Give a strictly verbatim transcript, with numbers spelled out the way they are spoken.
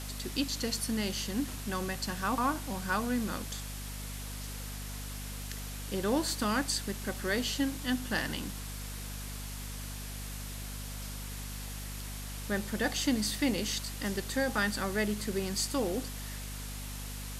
to each destination, no matter how far or how remote. It all starts with preparation and planning. When production is finished and the turbines are ready to be installed,